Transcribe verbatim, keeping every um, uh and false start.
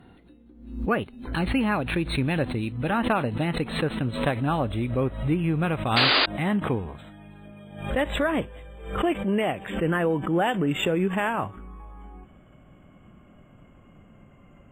Wait, I see how it treats humidity, but I thought Advanced Systems technology both dehumidifies and cools. That's right. Click Next, and I will gladly show you how.